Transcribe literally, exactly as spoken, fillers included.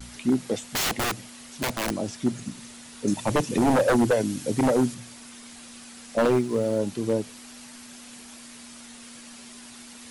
كيوت بس سمعت عن ايس كيوب الحاجات القديمه قوي بقى القديمه قوي. ايوه انتوا بقى